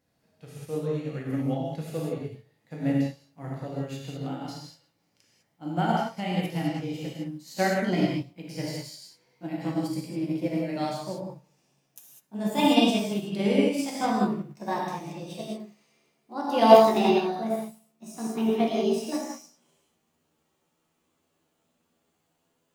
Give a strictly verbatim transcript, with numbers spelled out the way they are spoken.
to fully, or even want to fully, commit our colours to the mast. And that kind of temptation certainly exists when it comes to communicating the gospel. And the thing is, if you do succumb to that temptation, what you often end up with is something pretty useless.